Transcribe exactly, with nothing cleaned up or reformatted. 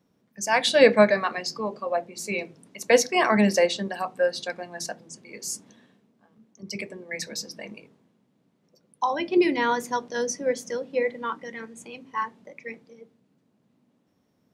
There's actually a program at my school called Y P C. It's basically an organization to help those struggling with substance abuse um, and to give them the resources they need. All we can do now is help those who are still here to not go down the same path that Trent did.